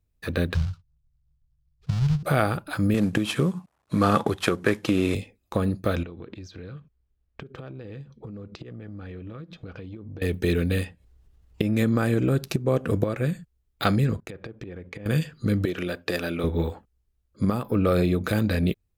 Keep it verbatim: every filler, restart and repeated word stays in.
adada. Pa amin ducu ma ocope ki kony pa lobo Israel tutwalle onongo tye me mayo loc wek ayub be bedone. Inge mayo loc ki bot obote, amin okete pire kene me bedo latela lobo ma oloyo Uganda ni